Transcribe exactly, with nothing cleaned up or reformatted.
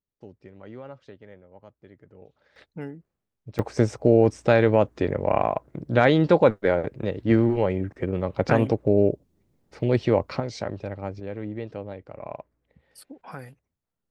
そうっていうのは、まあ、言わなくちゃいけないのは分かってるけど、はい。直接こう伝える場っていうのは、ライン とかではね、言うは言うけど、なんかちゃんはい。とこう、その日は感謝みたいな感じでやるイベントはないから、そう、はい。